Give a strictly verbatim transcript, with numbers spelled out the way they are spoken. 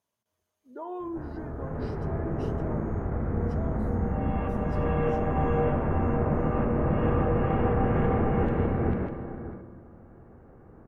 Dąży do szczęścia,